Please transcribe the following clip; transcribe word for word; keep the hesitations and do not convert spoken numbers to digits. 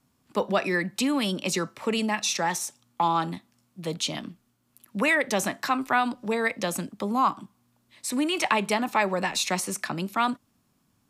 But what you're doing is you're putting that stress on the gym, where it doesn't come from, where it doesn't belong. So we need to identify where that stress is coming from